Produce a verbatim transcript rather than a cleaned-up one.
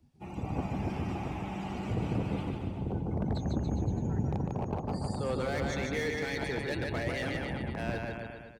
So they're actually here trying to identify him. Uh,